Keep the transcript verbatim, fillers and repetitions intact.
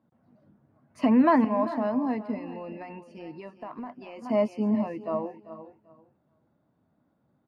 請問我想去屯門泳池要搭乜嘢車先去到